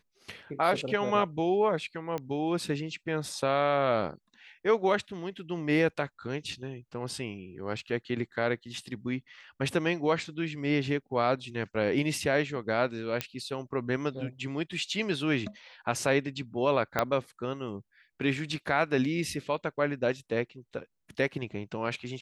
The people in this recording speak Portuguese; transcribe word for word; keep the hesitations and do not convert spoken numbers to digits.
O que que você Acho que é uma prefere? boa, acho que é uma boa se a gente pensar. Eu gosto muito do meia atacante, né? Então, assim, eu acho que é aquele cara que distribui, mas também gosto dos meias recuados, né? Para iniciar as jogadas. Eu acho que isso é um problema do- Sim. de muitos times hoje. A saída de bola acaba ficando prejudicada ali se falta qualidade técnica. Técnica, então acho que a gente